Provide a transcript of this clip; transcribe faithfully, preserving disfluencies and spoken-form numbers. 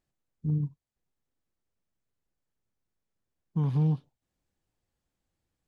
مم. مهم.